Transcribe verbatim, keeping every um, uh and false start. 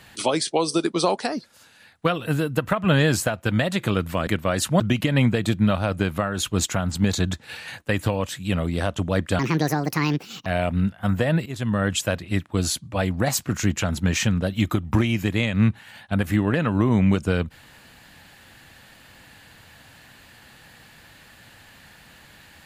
advice was that it was okay. Well, the, the problem is that the medical advice, advice, one, at the beginning, they didn't know how the virus was transmitted. They thought, you know, you had to wipe down handles all the time. Um, and then it emerged that it was by respiratory transmission, that you could breathe it in. And if you were in a room with a